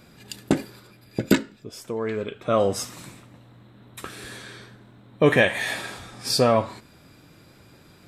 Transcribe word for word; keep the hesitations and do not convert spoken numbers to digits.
the story that it tells. Okay, so